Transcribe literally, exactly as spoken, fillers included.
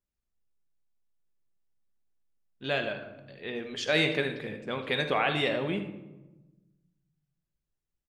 لا لا، آه، مش ايا كان الامكانيات، لو امكانياته عاليه قوي.